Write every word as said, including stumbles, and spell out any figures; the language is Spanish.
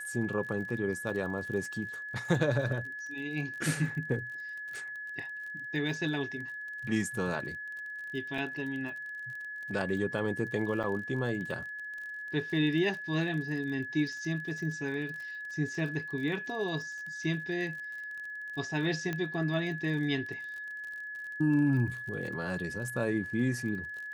Sin ropa interior estaría más fresquito. Sí. Ya, te voy a hacer la última. Listo, dale. Y para terminar, Dale, yo también te tengo la última y ya. ¿preferirías poder em- mentir siempre sin saber, sin ser descubierto o s- siempre, o saber siempre cuando alguien te miente? Mm, jue madre, esa está difícil.